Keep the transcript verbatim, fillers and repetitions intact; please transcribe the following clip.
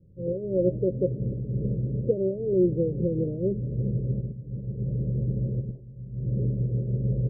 Oh, looks like the federales are hanging out.